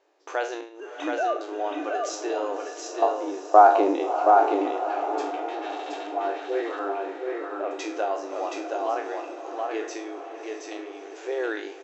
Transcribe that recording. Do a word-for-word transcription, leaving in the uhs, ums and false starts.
Present, present is one, but it's still, but it's still rocking, rocking. My flavor of two thousand one, two thousand one. Get to, get to very.